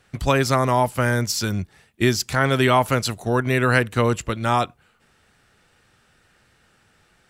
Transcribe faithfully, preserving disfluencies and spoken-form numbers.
plays on offense and is kind of the offensive coordinator, head coach, but not